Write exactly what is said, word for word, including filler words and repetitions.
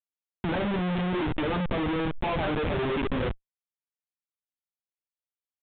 eleven thousand four hundred eighty.